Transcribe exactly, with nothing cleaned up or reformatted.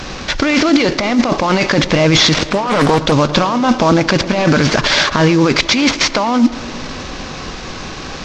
Proizvodi od tempa ponekad previše sporo, gotovo troma, ponekad prebrza, ali uvek čist ton